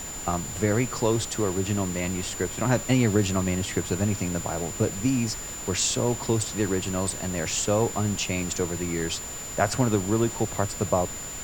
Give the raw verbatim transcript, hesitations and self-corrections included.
um, very close to original manuscripts. We don't have any original manuscripts of anything in the Bible, but these were so close to the originals, and they're so unchanged over the years. That's one of the really cool parts of the Bible.